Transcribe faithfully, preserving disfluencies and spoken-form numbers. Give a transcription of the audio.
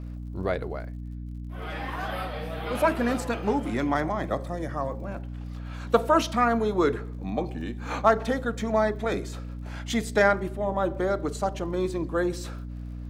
right away. It was like an instant movie in my mind. I'll tell you how it went. The first time we would monkey, I'd take her to my place. She'd stand before my bed with such amazing grace.